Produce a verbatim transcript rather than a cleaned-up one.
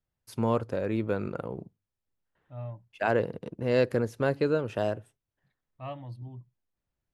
سمار تقريبا، او اه. مش عارف. هي كان اسمها كده، مش عارف. اه مظبوط.